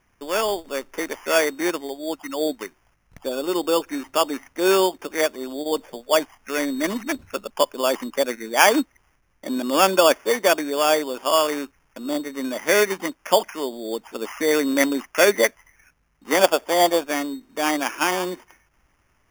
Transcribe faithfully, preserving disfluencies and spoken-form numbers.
Well, the Keep Australia Beautiful Awards in Albury. So the Little Belfast Public School took out the awards for waste stream management for the population category A, and the Malundi C W A was highly commended in the Heritage and Cultural Awards for the Sharing Memories project. Jennifer Sanders and Dana Haynes